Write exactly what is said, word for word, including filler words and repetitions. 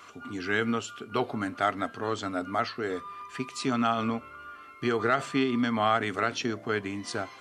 Tu književnost, dokumentarna proza nadmašuje fikcionalnu, biografije i memoari vraćaju pojedinca